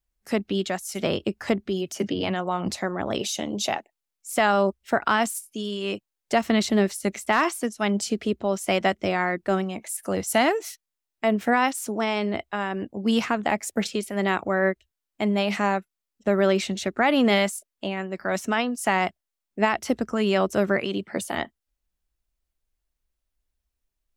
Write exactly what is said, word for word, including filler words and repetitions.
could be just to date. It could be to be in a long-term relationship. So for us, the definition of success is when two people say that they are going exclusive. And for us, when um, we have the expertise in the network and they have the relationship readiness and the growth mindset, that typically yields over eighty percent.